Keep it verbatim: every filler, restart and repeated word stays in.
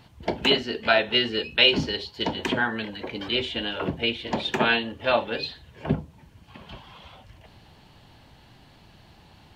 visit-by-visit basis to determine the condition of a patient's spine and pelvis.